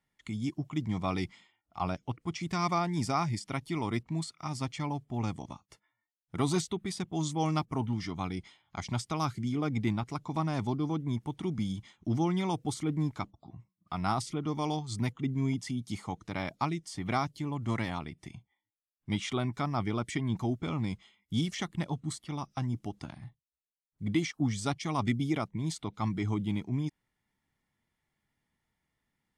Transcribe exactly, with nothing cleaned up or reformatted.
ji uklidňovaly, ale odpočítávání záhy ztratilo rytmus a začalo polevovat. Rozestupy se pozvolna prodlužovaly, až nastala chvíle, kdy natlakované vodovodní potrubí uvolnilo poslední kapku a následovalo zneklidňující ticho, které Alici vrátilo do reality. Myšlenka na vylepšení koupelny jí však neopustila ani poté. Když už začala vybírat místo, kam by hodiny umístit,